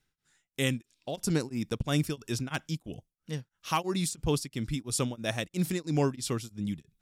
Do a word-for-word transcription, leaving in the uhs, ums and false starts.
And ultimately, the playing field is not equal. Yeah. How are you supposed to compete with someone that had infinitely more resources than you did?